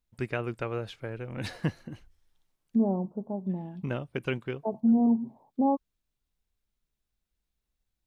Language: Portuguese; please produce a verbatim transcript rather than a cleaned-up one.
complicado do que estava à espera, mas... Não, por acaso não. Não? Foi tranquilo? Não, não.